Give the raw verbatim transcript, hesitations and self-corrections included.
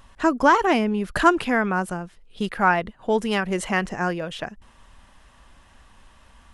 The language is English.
"How glad I am you've come, Karamazov," he cried, holding out his hand to Alyosha.